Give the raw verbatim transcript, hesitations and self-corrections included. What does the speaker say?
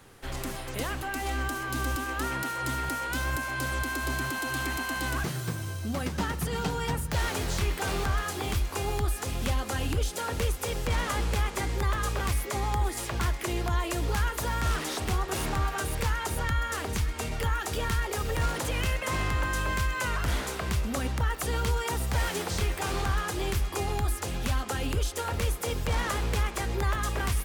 Мой поцелуй оставит шоколадный вкус. Я боюсь, что без тебя опять одна проснусь. Открываю глаза, чтобы снова сказать, как я люблю тебя. Мой поцелуй оставит шоколадный вкус. Я боюсь, что без тебя опять одна проснусь.